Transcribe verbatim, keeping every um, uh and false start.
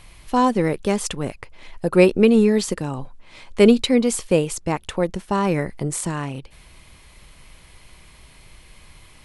Father at Guestwick, a great many years ago. Then he turned his face back toward the fire and sighed.